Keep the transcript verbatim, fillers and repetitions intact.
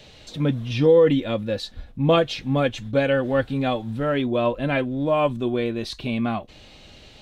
majority of this. Much, much better, working out very well, and I love the way this came out.